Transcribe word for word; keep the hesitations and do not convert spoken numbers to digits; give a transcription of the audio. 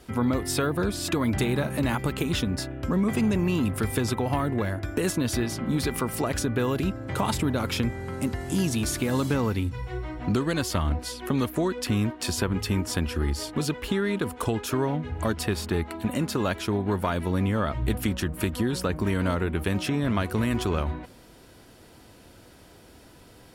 Remote servers storing data and applications, removing the need for physical hardware. Businesses use it for flexibility, cost reduction, and easy scalability. The Renaissance, from the fourteenth to seventeenth centuries, was a period of cultural, artistic, and intellectual revival in Europe. It featured figures like Leonardo da Vinci and Michelangelo.